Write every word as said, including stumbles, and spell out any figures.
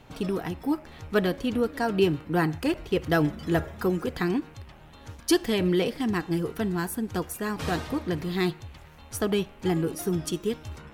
thi đua ái quốc và đợt thi đua cao điểm đoàn kết hiệp đồng lập công quyết thắng. Trước thềm lễ khai mạc Ngày hội văn hóa dân tộc giao toàn quốc lần thứ hai. Sau đây là nội dung chi tiết.